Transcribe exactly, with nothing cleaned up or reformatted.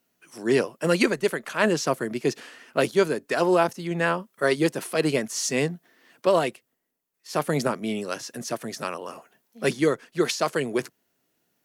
real. And like you have a different kind of suffering because like you have the devil after you now, right? You have to fight against sin, but like suffering's not meaningless and suffering's not alone. Yeah. Like you're you're suffering with